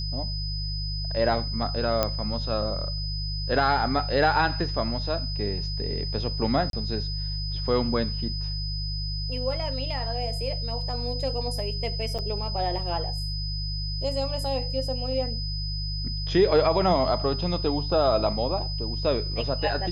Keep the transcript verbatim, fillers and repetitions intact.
¿no? Era, era famosa, era, era antes famosa que este Peso Pluma, entonces pues fue un buen hit. Igual a mí, la verdad voy a decir, me gusta mucho cómo se viste Peso Pluma para las galas. Ese hombre sabe vestirse muy bien. Sí, ah, bueno, aprovechando, ¿te gusta la moda? ¿Te gusta, Me o sea, te- a encanta. ti